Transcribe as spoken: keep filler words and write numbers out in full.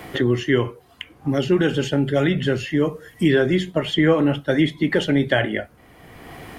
Distribució, mesures de centralització i de dispersió en estadística sanitària.